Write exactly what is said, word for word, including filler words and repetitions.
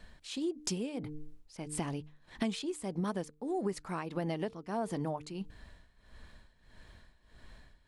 "She did," said Sally, "and she said mothers always cried when their little girls are naughty."